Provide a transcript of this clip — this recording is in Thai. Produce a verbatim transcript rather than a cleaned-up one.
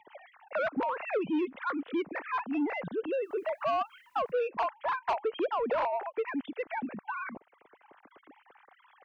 ทำคลิปนะคะง่ายๆสุดเลยคุณแม่ก็เอาตัวเองออกจากออกไปเที่ยวดอกไปทำกิจกรรมต่าง